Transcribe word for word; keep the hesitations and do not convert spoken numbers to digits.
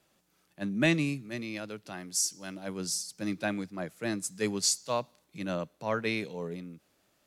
And many, many other times when I was spending time with my friends, they would stop in a party or in